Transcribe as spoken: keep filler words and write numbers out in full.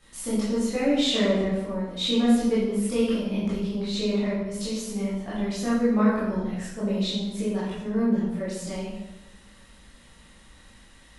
Cinta was very sure, therefore, that she must have been mistaken in thinking she had heard Mister Smith utter so remarkable an exclamation as he left the room that first day.